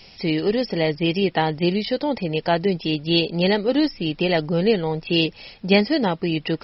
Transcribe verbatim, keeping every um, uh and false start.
to Urusla Zerita, Zelushoton Tenica Dunchi, Nilam Urusi, de la Gunle Lonchi, Jensuna Puyu